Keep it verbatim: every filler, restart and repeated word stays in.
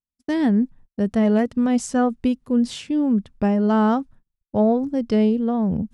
then that I let myself be consumed by love all the day long.